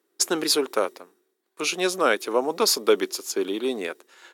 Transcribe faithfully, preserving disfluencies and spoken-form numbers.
результатом. Вы же не знаете, вам удастся добиться цели или нет.